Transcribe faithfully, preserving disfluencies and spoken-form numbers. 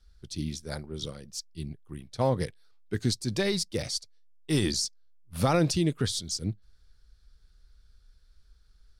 expertise than resides in Green Target. Because today's guest is Valentina Christensen,